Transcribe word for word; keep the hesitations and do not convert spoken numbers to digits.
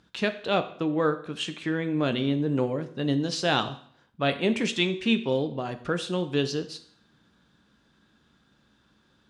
kept up the work of securing money in the North and in the South by interesting people by personal visits,